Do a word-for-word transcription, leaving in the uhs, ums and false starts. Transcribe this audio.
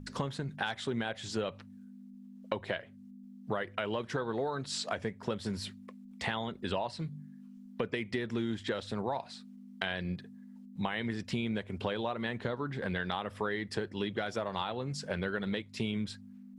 Clemson actually matches up okay, right? I love Trevor Lawrence. I think Clemson's talent is awesome, but they did lose Justin Ross. And Miami's a team that can play a lot of man coverage, and they're not afraid to leave guys out on islands, and they're going to make teams